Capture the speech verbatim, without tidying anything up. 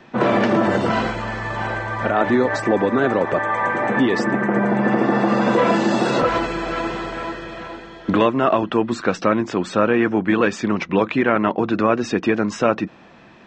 Radio Slobodna Evropa. Vijesti. Glavna autobuska stanica u Sarajevu bila je sinoć blokirana od dvadeset jedan sati.